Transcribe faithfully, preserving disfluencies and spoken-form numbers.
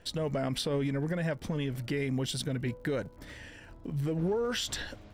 snowbound. So, you know, we're going to have plenty of game, which is going to be good. The worst